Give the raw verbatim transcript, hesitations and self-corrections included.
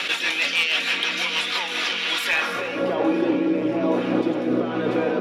in the air, the world's cold. What's happening?